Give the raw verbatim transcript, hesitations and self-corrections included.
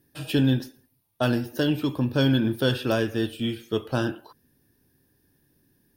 Nitrogen is an essential component in fertilizers used for plant growth.